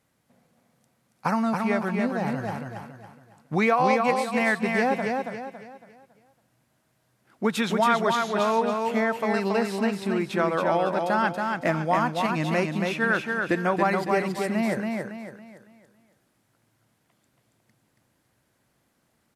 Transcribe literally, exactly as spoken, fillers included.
I don't know if don't you know ever if knew, you that, knew that or not. We all we get all snared, snared together. together. Which is Which why is we're why so, so carefully, carefully listening, listening to each other, each other all, the all the time, time and, and watching, watching and making, and making sure, sure that nobody's, that nobody's getting, getting snared. snared.